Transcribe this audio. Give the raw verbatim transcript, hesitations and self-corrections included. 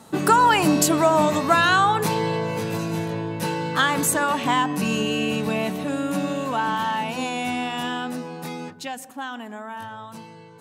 going to roll around. I'm so happy with who I am, just clowning around.